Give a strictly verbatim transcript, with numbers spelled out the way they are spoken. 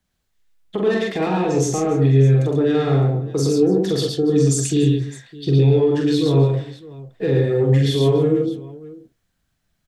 trabalhar de casa, sabe? É, trabalhar fazendo outras coisas que, que não audiovisual. É, audiovisual eu